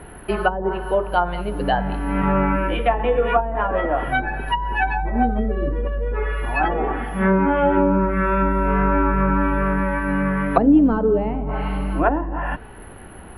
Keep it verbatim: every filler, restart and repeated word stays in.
बाद रिपोर्ट कामिनी बता दी ये जाने रूपा में आवेगा पंजी मारू है